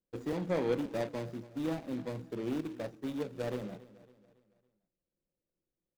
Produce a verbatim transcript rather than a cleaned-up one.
Su diversión favorita consistía en construir castillos de arena.